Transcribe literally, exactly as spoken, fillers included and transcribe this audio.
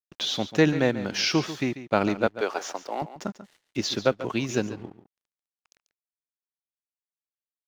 sont elles-mêmes chauffées par les vapeurs ascendantes et se vaporisent à nouveau.